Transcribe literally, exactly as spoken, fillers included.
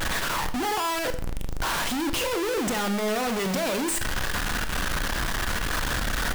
Well, you can live down there all your days.